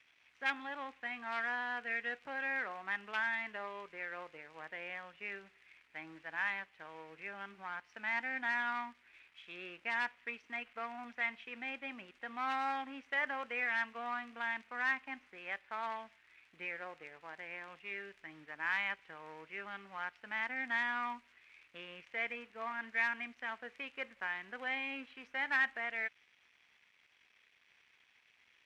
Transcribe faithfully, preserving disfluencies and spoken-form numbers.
Some little thing or other to put her old man blind. Oh dear, oh dear, what ails you? Things that I have told you, and what's the matter now? She got three snake bones, and she made them eat them all. He said, oh dear, I'm going blind, for I can see at all. Dear, oh dear, what ails you? Things that I have told you, and what's the matter now? He said he'd go and drown himself if he could find the way. She said, I'd better...